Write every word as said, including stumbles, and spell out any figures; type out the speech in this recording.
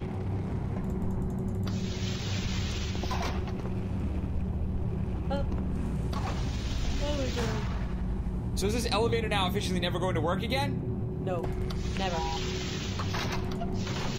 So is this elevator now officially never going to work again? No, never.